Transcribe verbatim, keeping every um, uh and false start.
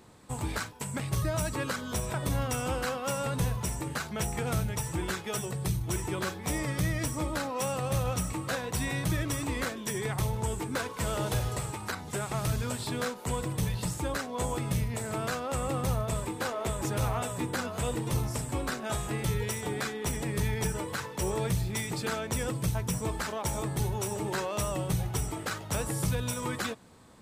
محتاج الحنان مكانك بالقلب والقلب يهواك اجيب من يلي يعوض مكانك تعال وشوف وقت ايش سوى وياي ساعات تخلص كلها حيرة وجهي كان يضحك وافرح بهواك هسه الوجه